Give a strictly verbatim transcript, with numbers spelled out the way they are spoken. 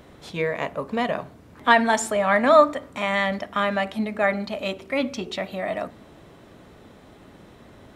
here at Oak Meadow. I'm Leslie Arnold, and I'm a kindergarten to eighth grade teacher here at Oak Meadow.